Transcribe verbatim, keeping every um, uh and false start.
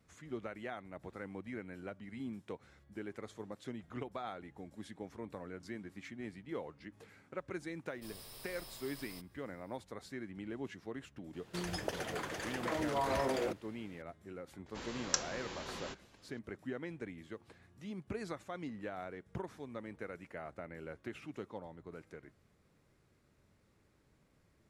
filo d'Arianna, potremmo dire, nel labirinto delle trasformazioni globali con cui si confrontano le aziende ticinesi di oggi, rappresenta il terzo esempio nella nostra serie di Mille Voci Fuori Studio. Antonini e la, il Sant'Antonino, la Airbus, sempre qui a Mendrisio, di impresa familiare profondamente radicata nel tessuto economico del territorio.